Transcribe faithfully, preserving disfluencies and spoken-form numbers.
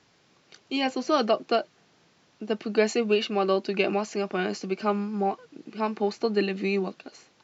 it has also adopted the progressive wage model to get more Singaporeans to become more become postal delivery workers